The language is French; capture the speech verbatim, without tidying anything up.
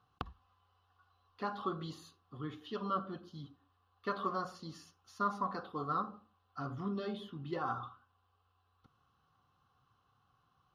quatre BIS rue Firmin Petit, quatre-vingt-six, cinq cent quatre-vingts à Vouneuil-sous-Biard